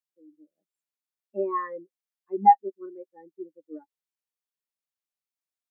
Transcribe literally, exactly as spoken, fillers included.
Sam Harris. And I met with one of my friends who was a director.